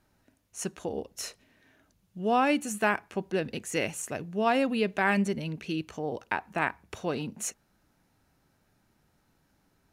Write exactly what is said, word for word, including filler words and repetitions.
support. Why does that problem exist? Like, why are we abandoning people at that point?